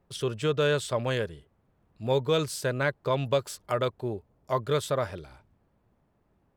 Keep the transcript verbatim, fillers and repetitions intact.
ସୂର୍ଯ୍ୟୋଦୟ ସମୟରେ, ମୋଗଲ ସେନା କମ୍ ବଖ୍‌ଶ ଆଡ଼କୁ ଅଗ୍ରସର ହେଲା ।